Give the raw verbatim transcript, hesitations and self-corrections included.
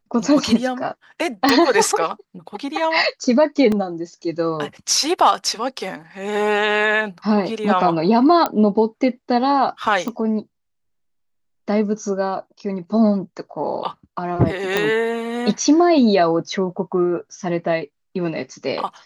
ご存知ですか？え、どこですか？ノコギリ山？千葉県なんですけあ、ど、千葉、千葉県。へえ、ノコはい。ギリ山。なんかあの山登ってったら、はい。そこに大仏が急にポーンってこあ、う現れて、多分へえ。一枚岩を彫刻されたようなやつで、あ、